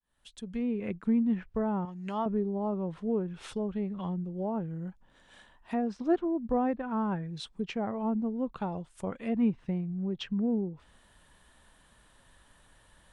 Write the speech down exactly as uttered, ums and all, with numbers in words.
to be a greenish-brown, knobby log of wood floating on the water, has little bright eyes which are on the lookout for anything which moves.